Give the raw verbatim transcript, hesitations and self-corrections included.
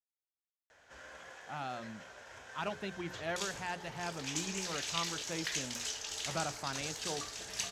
Um, I don't think we've ever had to have a meeting or a conversation about a financial